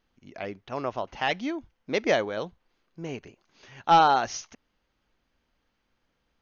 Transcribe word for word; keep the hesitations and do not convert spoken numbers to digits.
I don't know if I'll tag you. Maybe I will. Maybe. Uh,